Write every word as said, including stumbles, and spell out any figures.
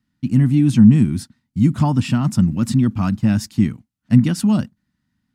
The interviews or news, you call the shots on what's in your podcast queue. And guess what?